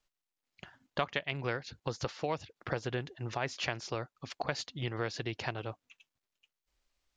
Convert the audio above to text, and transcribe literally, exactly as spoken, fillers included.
Doctor Englert was the fourth president and vice-chancellor of Quest University Canada.